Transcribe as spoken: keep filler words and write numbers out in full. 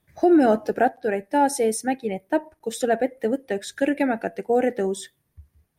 Homme ootab rattureid taas ees mägine etapp, kus tuleb ette võtta üks kõrgema kategooria tõus.